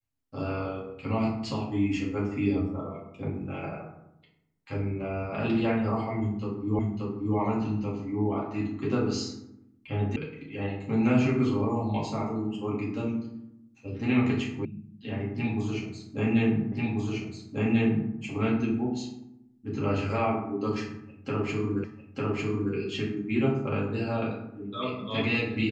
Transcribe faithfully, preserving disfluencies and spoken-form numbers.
آه، كان واحد صاحبي شغال فيها، فكان كان آه، قال لي يعني راح اعمل انترفيو انترفيو عملت الانترفيو وعديت وكده. بس كانت يعني منها شركة صغيرة، هم أصلا عددهم صغير جدا، فالدنيا ما كانتش كويسة. يعني اتنين بوزيشنز لأن اتنين بوزيشنز لأن شغلانة ديف اوبس بتبقى شغالة على البرودكشن. يعني انت لو شغل انت لو شغل شركة كبيرة فلها اه اه إنتاجية كبيرة.